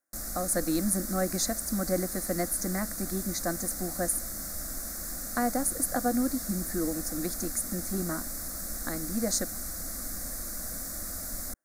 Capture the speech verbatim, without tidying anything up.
Außerdem sind neue Geschäftsmodelle für vernetzte Märkte Gegenstand des Buches. All das ist aber nur die Hinführung zum wichtigsten Thema: ein Leadership